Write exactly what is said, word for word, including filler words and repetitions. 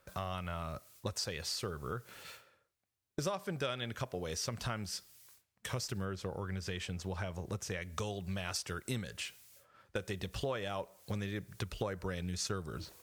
on, a, let's say, a server is often done in a couple ways. Sometimes customers or organizations will have, let's say, a gold master image that they deploy out when they de- deploy brand new servers.